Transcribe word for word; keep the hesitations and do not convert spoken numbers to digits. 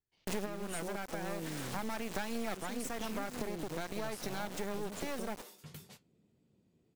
जो है वो नजर आता है। हमारी दाईं या बाईं साइड हम बात करें तो दरियाए चिनाब जो है वो तेज रफ्तार